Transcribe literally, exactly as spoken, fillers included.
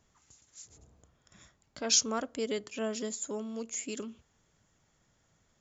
кошмар перед рождеством мультфильм